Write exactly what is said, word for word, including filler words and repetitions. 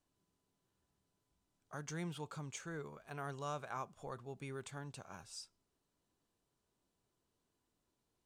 Our dreams will come true, and our love outpoured will be returned to us.